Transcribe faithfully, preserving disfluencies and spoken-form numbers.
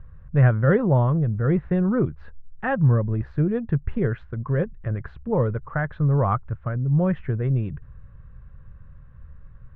They have very long and very thin roots, admirably suited to pierce the grit and explore the cracks in the rock to find the moisture they need.